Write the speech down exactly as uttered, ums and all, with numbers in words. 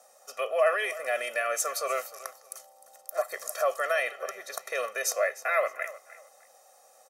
But what I really think I need now is some sort of rocket-propelled grenade. What if we just peel them this way? Ow at me.